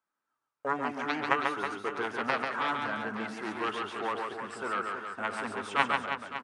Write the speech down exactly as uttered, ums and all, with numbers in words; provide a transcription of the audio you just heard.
Only three verses, but there's enough content in these three verses for us to consider in a single sermon.